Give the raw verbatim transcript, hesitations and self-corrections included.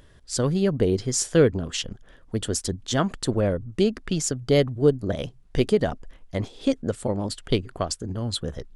So he obeyed his third notion, which was to jump to where a big piece of dead wood lay, pick it up, and hit the foremost pig across the nose with it.